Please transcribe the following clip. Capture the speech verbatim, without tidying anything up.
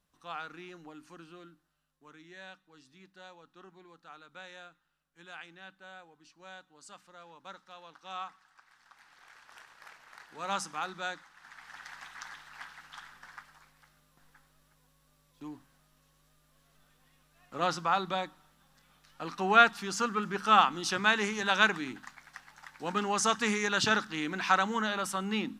قاع الريم والفرزل ورياق وجديتا وتربل وتعلبايا إلى عيناتا وبشوات وصفرة وبرقة والقاع وراس بعلبك. شو؟ راس بعلبك. القوات في صلب البقاع من شماله إلى غربه ومن وسطه إلى شرقه، من حرمون إلى صنين،